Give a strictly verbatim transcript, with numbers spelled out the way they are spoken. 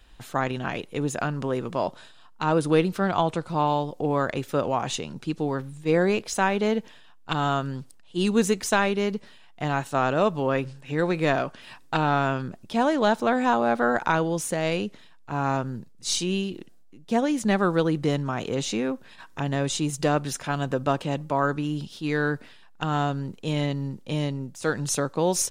Friday night. It was unbelievable. I was waiting for an altar call or a foot washing. People were very excited. Um, he was excited. And I thought, oh boy, here we go. Um, Kelly Loeffler, however, I will say, um, she, Kelly's never really been my issue. I know she's dubbed as kind of the Buckhead Barbie here, um, in, in certain circles.